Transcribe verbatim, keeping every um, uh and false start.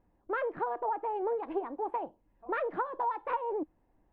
มันคือตัวจริงมึงอย่าเถียงกูสิมันคือตัวจริง